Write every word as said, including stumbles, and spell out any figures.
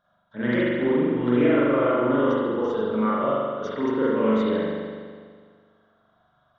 En aquest punt, voldria recordar una de les propostes de mapa dels clústers valencians.